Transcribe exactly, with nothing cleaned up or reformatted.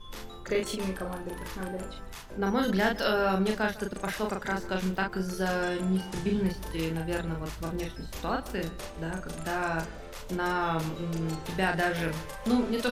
креативной командой вдохновлять? На мой взгляд, мне кажется, это пошло как раз, скажем так, из-за нестабильности, наверное, вот во внешней ситуации, да, когда на тебя даже, ну, не то